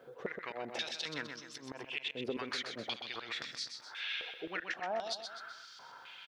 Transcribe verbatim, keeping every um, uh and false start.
critical in testing and using medications among certain populations. But when trials